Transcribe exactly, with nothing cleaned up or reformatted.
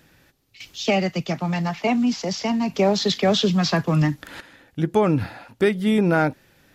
Χαίρετε και από μένα, Θέμη, σε σένα και όσες και όσους μας ακούνε. Λοιπόν, Πέγγι, να